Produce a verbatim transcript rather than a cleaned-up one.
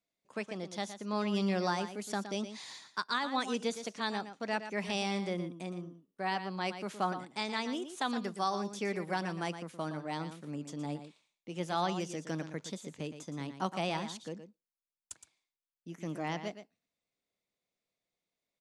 quicken a testimony in your life or something, I want you just to kind of put up your hand and, and grab a microphone. And I need someone to volunteer to run a microphone around for me tonight, because all of you are going to participate tonight. Okay, Ash, good. You can grab it.